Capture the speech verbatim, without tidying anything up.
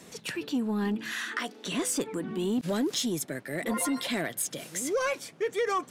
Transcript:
The tricky one. I guess it would be one cheeseburger and some carrot sticks. What? If you don't